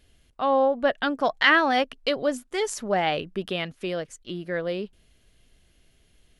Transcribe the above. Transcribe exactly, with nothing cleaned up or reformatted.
Oh, but Uncle Alec, it was this way, began Felix eagerly.